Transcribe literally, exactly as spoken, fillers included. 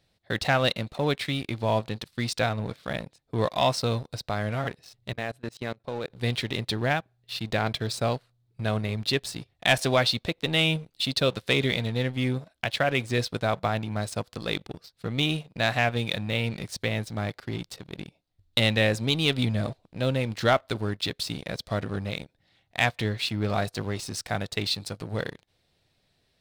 Her talent in poetry evolved into freestyling with friends, who were also aspiring artists. And as this young poet ventured into rap, she donned herself No Name Gypsy. As to why she picked the name, she told The Fader in an interview, "I try to exist without binding myself to labels. For me, not having a name expands my creativity." And as many of you know, No Name dropped the word gypsy as part of her name, after she realized the racist connotations of the word.